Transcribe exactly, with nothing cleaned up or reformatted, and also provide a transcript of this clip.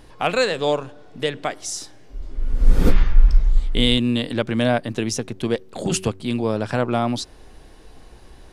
alrededor del país. En la primera entrevista que tuve justo aquí en Guadalajara hablábamos